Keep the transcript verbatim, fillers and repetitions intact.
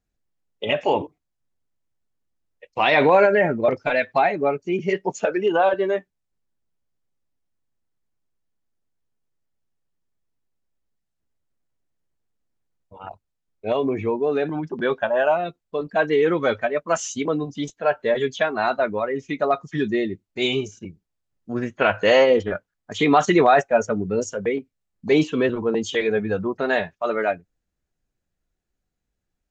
É, pô, é pai agora, né? Agora o cara é pai, agora tem responsabilidade, né? Ah, não, no jogo eu lembro muito bem, o cara era pancadeiro, velho. O cara ia pra cima, não tinha estratégia, não tinha nada. Agora ele fica lá com o filho dele. Pense, use estratégia. Achei massa demais, cara, essa mudança. Bem, bem isso mesmo quando a gente chega na vida adulta, né? Fala a verdade.